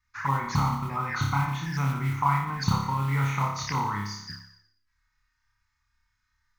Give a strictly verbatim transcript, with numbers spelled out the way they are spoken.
For example, are expansions and refinements of earlier short stories.